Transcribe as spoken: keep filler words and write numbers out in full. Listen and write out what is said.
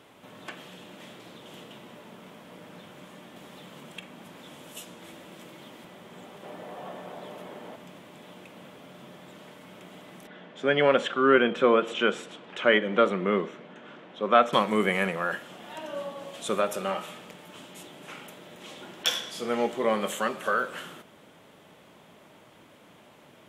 So then you want to screw it until it's just tight and doesn't move. So that's not moving anywhere. So that's enough. So then we'll put on the front part.